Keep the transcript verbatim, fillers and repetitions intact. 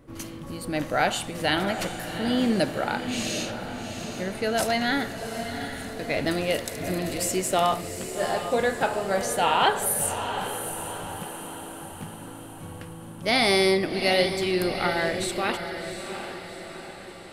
Use my brush because I don't like to clean the brush. You ever feel that way, Matt? Okay, then we get, I'm gonna do sea salt. A quarter cup of our sauce. Then we gotta do our squash.